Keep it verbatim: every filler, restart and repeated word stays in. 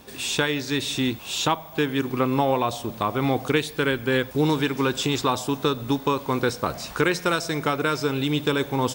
șaizeci și șapte virgulă nouă la sută. Avem o creștere de unu virgulă cinci la sută după contestații. Creșterea se încadrează în limitele cunoscute